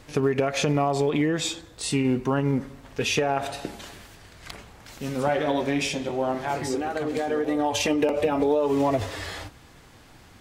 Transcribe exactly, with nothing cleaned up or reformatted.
the reduction nozzle ears to bring the shaft in the right elevation to where I'm happy. So now that we got everything all shimmed up down below, we want to